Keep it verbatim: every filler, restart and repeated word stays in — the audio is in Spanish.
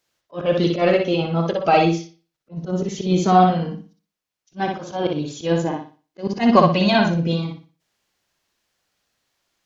o replicar de que en otro país. Entonces sí, son una cosa deliciosa. ¿Te gustan con piña o sin piña?